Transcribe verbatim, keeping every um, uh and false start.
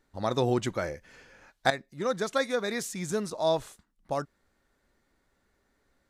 हमारा तो हो चुका है. And you know, just like you have various seasons of pod